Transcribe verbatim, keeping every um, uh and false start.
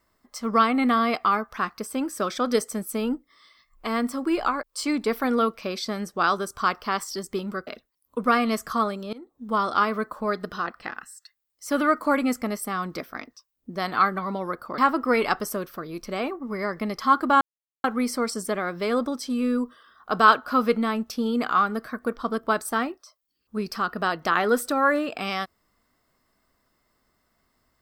So Ryan and I are practicing social distancing, and so we are at two different locations while this podcast is being recorded. Ryan is calling in while I record the podcast. So the recording is going to sound different than our normal recording. I have a great episode for you today. We are going to talk about resources that are available to you about covid nineteen on the Kirkwood Public website. We talk about Dial-A-Story and